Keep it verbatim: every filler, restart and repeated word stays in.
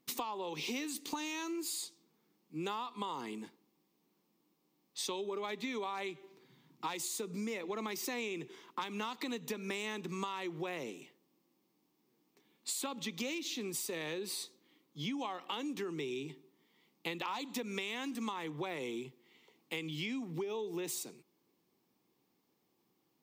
follow his plans, not mine. So what do I do? I, I submit. What am I saying? I'm not going to demand my way. Subjugation says, you are under me, and I demand my way, and you will listen.